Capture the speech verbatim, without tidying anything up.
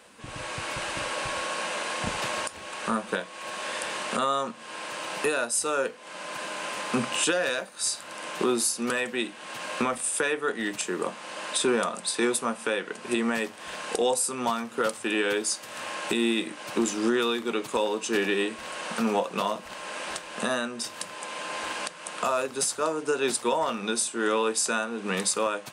Okay. Um, yeah, so J X was maybe my favorite YouTuber, to be honest. He was my favorite. He made awesome Minecraft videos. He was really good at Call of Duty and whatnot. And I discovered that he's gone. This really saddened me, so I